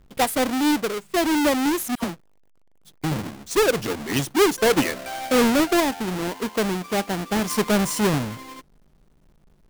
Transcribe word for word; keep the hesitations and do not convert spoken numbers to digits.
Ser libre, ser uno mismo. Ser yo mismo está bien. El lobo afinó y comenzó a cantar su canción.